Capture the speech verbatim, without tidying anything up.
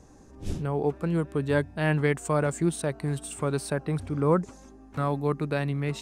Now open your project and wait for a few seconds for the settings to load. Now go to the animation